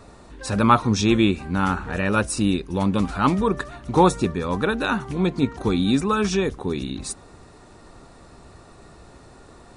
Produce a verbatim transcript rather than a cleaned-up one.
Sada mahom živi na relaciji London-Hamburg, gost je Beograda, umetnik koji izlaže, koji